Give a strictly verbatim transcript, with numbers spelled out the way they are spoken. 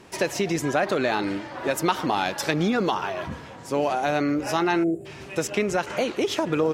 Jetzt hier diesen Salto lernen, jetzt mach mal, trainier mal. So, ähm, sondern das Kind sagt, ey, ich habe